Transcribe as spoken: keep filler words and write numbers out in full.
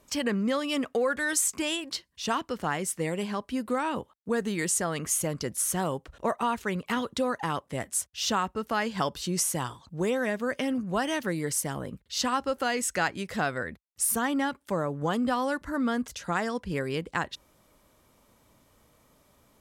To the million orders stage, Shopify's there to help you grow. Whether you're selling scented soap or offering outdoor outfits, Shopify helps you sell. Wherever and whatever you're selling, Shopify's got you covered. Sign up for a one dollar per month trial period at